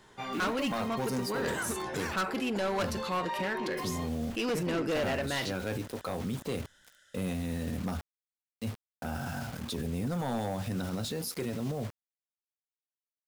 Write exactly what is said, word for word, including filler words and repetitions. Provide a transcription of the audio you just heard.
How would he come up with the words? How could he know what to call the characters? He was no good at imagining. 仕上がりとかを見て、えー、まあね、あ自分で言うのも変な話ですけれども、